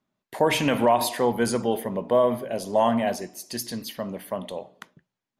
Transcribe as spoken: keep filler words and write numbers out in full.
Portion of rostral visible from above as long as its distance from the frontal.